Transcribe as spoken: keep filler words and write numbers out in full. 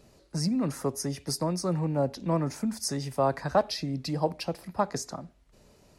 neunzehnhundertsiebenundvierzig bis neunzehnhundertneunundfünfzig war Karatschi die Hauptstadt von Pakistan.